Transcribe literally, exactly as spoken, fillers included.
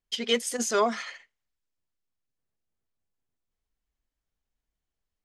Wie geht's dir so?